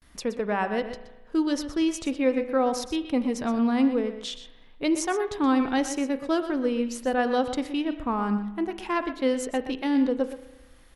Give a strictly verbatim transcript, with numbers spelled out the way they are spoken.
answered the rabbit, who was pleased to hear the girl speak in his own language. "In summertime I see the clover leaves that I love to feed upon, and the cabbages at the end of the